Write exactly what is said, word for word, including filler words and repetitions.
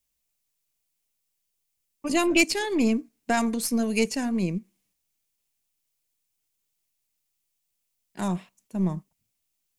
Hocam geçer miyim? Ben bu sınavı geçer miyim? Ah, tamam.